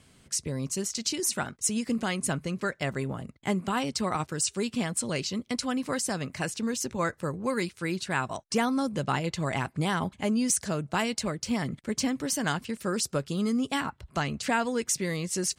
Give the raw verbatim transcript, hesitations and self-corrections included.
experiences to choose from, so you can find something for everyone. And Viator offers free cancellation and twenty-four seven customer support for worry-free travel. Download the Viator app now and use code Viator ten for ten percent off your first booking in the app. Find travel experiences